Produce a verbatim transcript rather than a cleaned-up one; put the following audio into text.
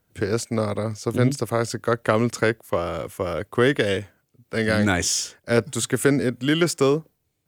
P S-nørder, så findes mm. der faktisk et godt gammelt trick fra, fra Quake af dengang. Nice. At du skal finde et lille sted,